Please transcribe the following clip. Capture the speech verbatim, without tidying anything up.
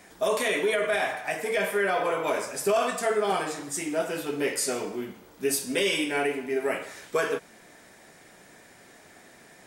Okay, we are back. I think I figured out what it was. I still haven't turned it on. As you can see, nothing's been mixed, so we, this may not even be the right. But the